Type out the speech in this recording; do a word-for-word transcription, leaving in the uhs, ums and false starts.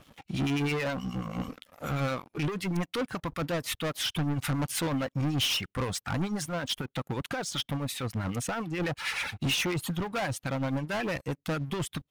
И э, люди не только попадают в ситуацию, что они информационно нищие просто, они не знают, что это такое. Вот кажется, что мы все знаем. На самом деле еще есть и другая сторона медали, это доступ